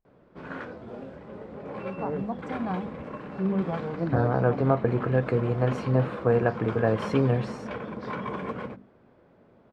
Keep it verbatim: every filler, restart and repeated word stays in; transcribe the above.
Ah, la última película que vi en el cine fue la película de Sinners.